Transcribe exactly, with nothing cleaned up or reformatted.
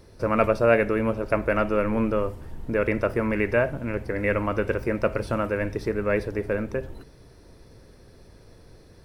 Semana pasada que tuvimos el Campeonato del Mundo de Orientación Militar, en el que vinieron más de trescientas personas de veintisiete países diferentes.